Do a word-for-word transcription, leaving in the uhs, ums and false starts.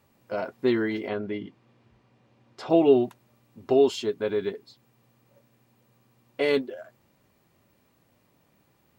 uh, theory and the total bullshit that it is. And